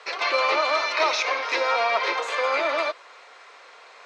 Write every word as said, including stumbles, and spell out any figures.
Aș putea să